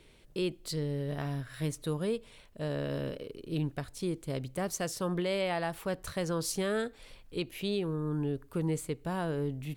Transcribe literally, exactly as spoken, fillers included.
est euh, à restaurer euh, et une partie était habitable. Ça semblait à la fois très ancien et puis on ne connaissait pas euh, du